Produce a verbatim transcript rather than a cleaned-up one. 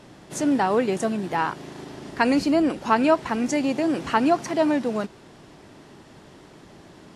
쯤 나올 예정입니다. 강릉시는 광역 방제기 등 방역 차량을 동원